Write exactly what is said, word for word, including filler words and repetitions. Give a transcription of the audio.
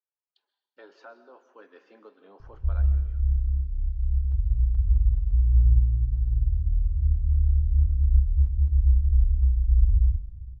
El saldo fue de cinco triunfos para Junior.